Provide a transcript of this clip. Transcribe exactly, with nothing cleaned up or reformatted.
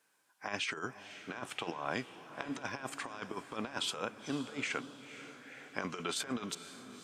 Asher, Naphtali, and the half-tribe of Manasseh in Bashan. And the descendants